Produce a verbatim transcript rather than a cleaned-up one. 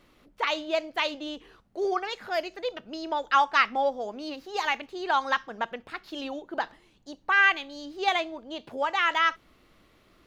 ใจเย็นใจดีกูนะไม่เคยได้จะได้แบบมีโมเอากาดโมโหมีเฮียอะไรเป็นที่รองรับเหมือนแบบเป็นผ้าคีริ้วคือแบบอีป้าเนี่ยมีเฮียอะไรหงุดหงิดผัวด่าด่า